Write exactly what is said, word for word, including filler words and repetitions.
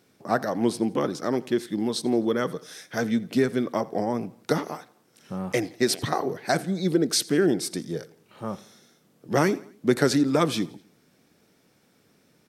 I got Muslim buddies. I don't care if you're Muslim or whatever. Have you given up on God huh. and his power? Have you even experienced it yet? Huh. Right? Because he loves you.